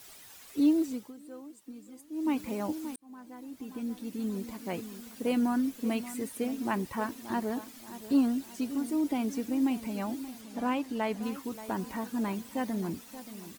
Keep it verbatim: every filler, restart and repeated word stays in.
इं जिगुजौ स्निजिस्नि मायथाइयाव समाजारि दैदेनगिरिनि थाखाय रेमन मैगसेसे बान्था आरो इं जिगुजौ दाइनजिब्रै मायथाइयाव राइट लाइभलिहुड बान्था होनाय जादोंमोन।